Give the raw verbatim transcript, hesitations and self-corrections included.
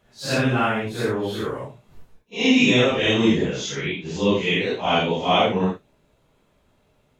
seven nine zero zero. Indiana Family Dentistry is located at five oh five North